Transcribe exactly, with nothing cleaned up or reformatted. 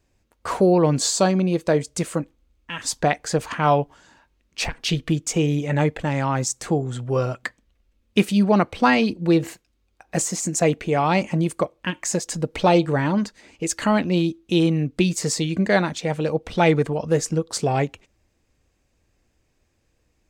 call on so many of those different aspects of how ChatGPT and OpenAI's tools work. If you want to play with Assistants A P I and you've got access to the playground, it's currently in beta, so you can go and actually have a little play with what this looks like.